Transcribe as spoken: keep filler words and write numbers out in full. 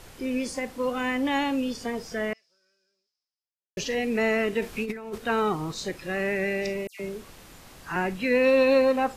Tu sais, pour un ami sincère, j'aimais depuis longtemps en secret. Adieu la